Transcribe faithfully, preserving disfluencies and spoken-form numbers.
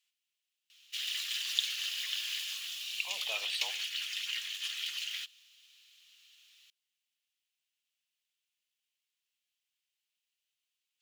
Oh, intéressant.